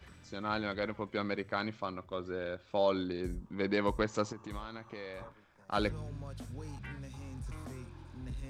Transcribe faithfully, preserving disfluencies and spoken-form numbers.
nazionali, magari un po' più americani, fanno cose folli. Vedevo questa settimana che alle